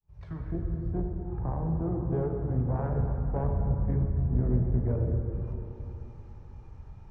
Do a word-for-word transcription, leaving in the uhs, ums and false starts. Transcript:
Two physicists pondered their revised quantum field theory together.